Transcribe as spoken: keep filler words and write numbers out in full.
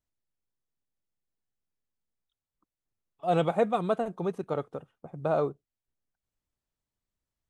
انا بحب عامه كوميديا الكاركتر، بحبها قوي.